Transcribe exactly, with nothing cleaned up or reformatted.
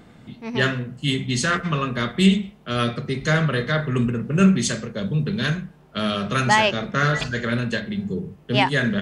mm-hmm. yang bisa melengkapi uh, ketika mereka belum benar-benar bisa bergabung dengan uh, Transjakarta sampai Jaklingko. Demikian, ya. Mbak.